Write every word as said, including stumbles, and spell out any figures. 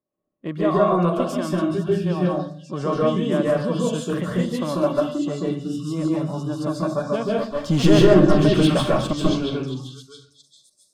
Eh bien, en antique, c'est un petit peu différent. Aujourd'hui, il y a toujours ce traité sur l'Antarctique qui a été signé en mille neuf cent cinquante-neuf qui gèle un petit peu sur la